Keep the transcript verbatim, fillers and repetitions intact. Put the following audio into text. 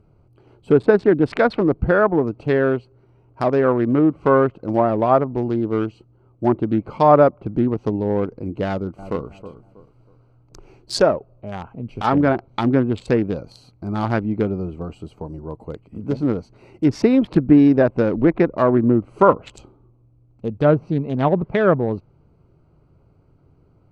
So it says here, discuss from the parable of the tares how they are removed first and why a lot of believers want to be caught up to be with the Lord and gathered first. So, yeah, interesting. I'm gonna I'm gonna just say this, and I'll have you go to those verses for me real quick. Okay. Listen to this. It seems to be that the wicked are removed first. It does seem in all the parables.